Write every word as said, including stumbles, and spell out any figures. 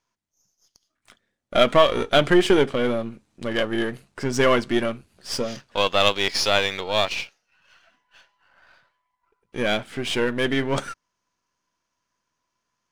Uh, probably, I'm pretty sure they play them like every year because they always beat them. So. Well, that'll be exciting to watch. Yeah, for sure. Maybe we'll.